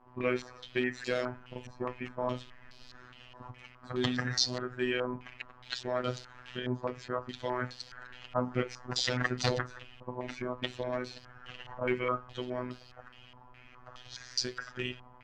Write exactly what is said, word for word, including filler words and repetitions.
lowest speed scale of the Rocky five. So we use this side of the um, slider inside the C R P five and put the centre dot of one C R P five over the one sixty